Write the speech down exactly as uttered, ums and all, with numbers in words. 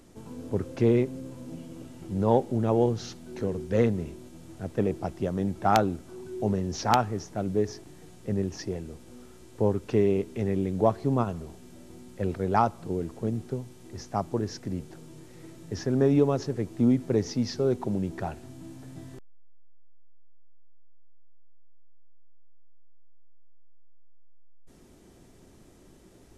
¿Por qué no una voz que ordene la telepatía mental o mensajes tal vez en el cielo? Porque en el lenguaje humano, el relato o el cuento está por escrito. Es el medio más efectivo y preciso de comunicar.